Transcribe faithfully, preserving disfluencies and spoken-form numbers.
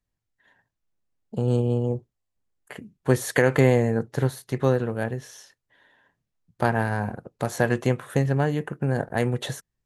Y pues creo que otros tipos de lugares para pasar el tiempo fin de semana, yo creo que na- hay muchas